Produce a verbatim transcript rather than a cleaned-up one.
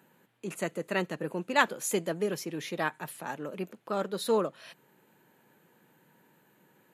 il sette trenta precompilato, se davvero si riuscirà a farlo. Ricordo solo